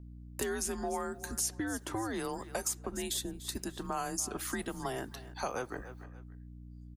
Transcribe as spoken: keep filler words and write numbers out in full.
There is a more conspiratorial explanation to the demise of Freedomland, however.